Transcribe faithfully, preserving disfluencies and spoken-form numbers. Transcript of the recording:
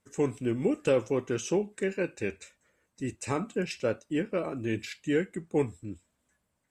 Die gefundene Mutter wurde so gerettet, die Tante statt ihrer an den Stier gebunden.